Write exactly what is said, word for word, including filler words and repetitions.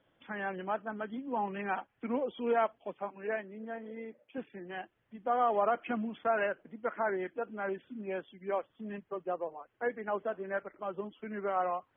ဆိုင်ရာမြန်မာသံမကြီးဦးအောင်လင်းကသူတို့အစိုးရဖော်ဆောင်နေတဲ့ငြိမ်းချမ်းရေးဖြစ်စဉ်နဲ့ဒီဘက်ကဝါဒဖြန့်မှုစတဲ့ပဋိပက္ခတွေပြဿနာတွေရှိနေရဆိုပြီးတော့ရှင်းလင်းပြောကြားသွားပါတယ်။အဲဒီနောက်ဆက်တွဲနဲ့ပထမဆုံးဆွေးနွေးပွဲကတော့